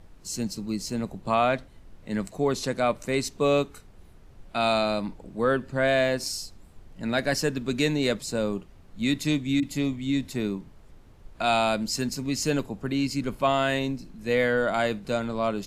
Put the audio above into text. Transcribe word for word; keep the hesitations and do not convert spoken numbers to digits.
Sensibly Cynical Pod. And of course, check out Facebook, um, WordPress, and like I said at the beginning of the episode, YouTube, YouTube, YouTube. Um, Sensibly Cynical, pretty easy to find. There I've done a lot of